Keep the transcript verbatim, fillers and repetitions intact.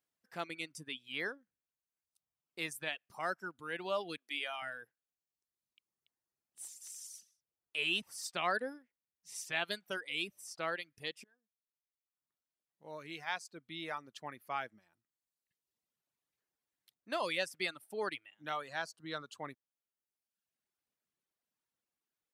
coming into the year is that Parker Bridwell would be our eighth starter, seventh or eighth starting pitcher. Well, he has to be on the twenty-five man. No, he has to be on the forty man. No, he has to be on the twenty.